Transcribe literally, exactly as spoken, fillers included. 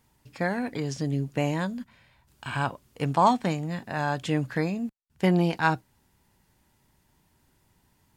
is a new band uh, involving uh, Jim Crean, Finley Up.